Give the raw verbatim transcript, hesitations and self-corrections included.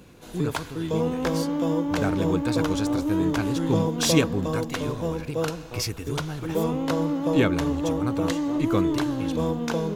Una foto de Inés. Darle vueltas a cosas trascendentales como si apuntarte a yoga o al arepa, que se te duerma el brazo. Y hablar mucho con otros y contigo mismo.